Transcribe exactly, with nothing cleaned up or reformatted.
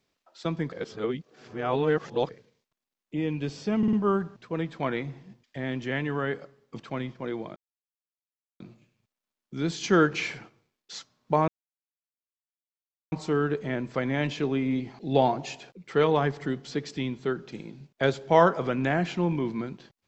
something as a value. In December twenty twenty and January of twenty twenty-one, this church sponsored and financially launched Trail Life Troop sixteen thirteen as part of a national movement